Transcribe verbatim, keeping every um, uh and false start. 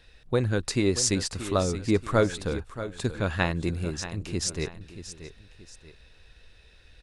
When her tears ceased to flow, he approached her, took her hand in his and kissed it.